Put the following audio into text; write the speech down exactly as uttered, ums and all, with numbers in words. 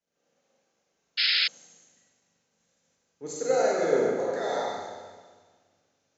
устраиваю пока